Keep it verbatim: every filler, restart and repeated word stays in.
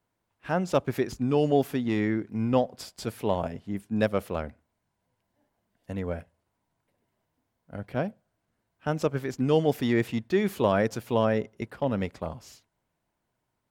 Hands up if it's normal for you not to fly. You've never flown anywhere. Okay? Hands up if it's normal for you, if you do fly, to fly economy class.